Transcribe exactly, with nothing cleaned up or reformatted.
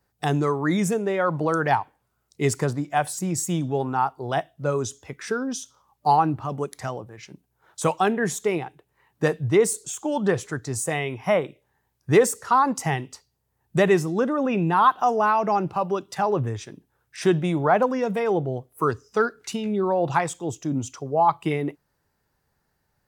And the reason they are blurred out is because the F C C will not let those pictures on public television. So understand that this school district is saying, hey, this content that is literally not allowed on public television should be readily available for thirteen-year-old high school students to walk in